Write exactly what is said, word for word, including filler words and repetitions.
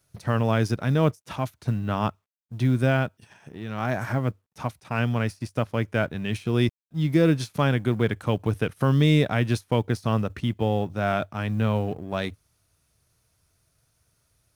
internalize it. I know it's tough to not do that. You know, I have a tough time when I see stuff like that initially. You got to just find a good way to cope with it. For me, I just focused on the people that I know like